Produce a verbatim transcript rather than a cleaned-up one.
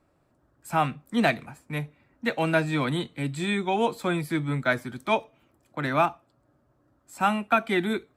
さんになりますね。で、同じようにじゅうごを素因数分解すると、これは さんかける